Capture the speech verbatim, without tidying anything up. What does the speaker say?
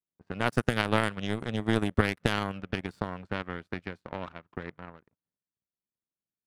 And that's the thing I learned when you when you really break down the biggest songs ever, is they just all have great melody.